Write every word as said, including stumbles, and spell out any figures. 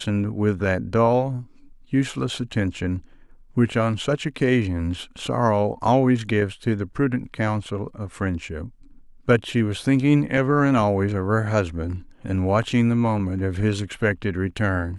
with that dull, useless attention which on such occasions sorrow always gives to the prudent counsel of friendship. But she was thinking ever and always of her husband, and watching the moment of his expected return.